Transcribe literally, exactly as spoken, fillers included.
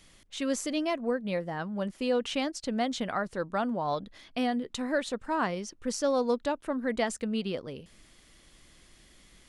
She was sitting at work near them when Theo chanced to mention Arthur Brunwald, and, to her surprise, Priscilla looked up from her desk immediately.